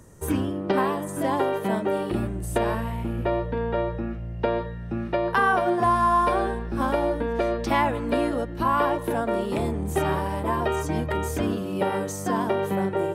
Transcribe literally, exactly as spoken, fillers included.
See myself from the inside. Oh, love, tearing you apart from the inside out, so you can see yourself from the